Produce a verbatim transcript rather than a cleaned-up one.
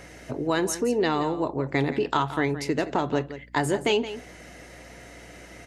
Once we know what we're going to be offering to the public as a thank you,